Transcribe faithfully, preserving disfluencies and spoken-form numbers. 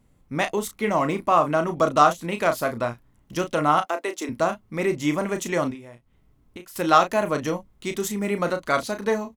ਮੈਂ ਉਸ ਘਿਣਾਉਣੀ ਭਾਵਨਾ ਨੂੰ ਬਰਦਾਸ਼ਤ ਨਹੀਂ ਕਰ ਸਕਦਾ ਜੋ ਤਣਾਅ ਅਤੇ ਚਿੰਤਾ ਮੇਰੇ ਜੀਵਨ ਵਿੱਚ ਲਿਆਉਂਦੀ ਹੈ। ਇੱਕ ਸਲਾਹਕਾਰ ਵਜੋਂ, ਕੀ ਤੁਸੀਂ ਮੇਰੀ ਮਦਦ ਕਰ ਸਕਦੇ ਹੋ?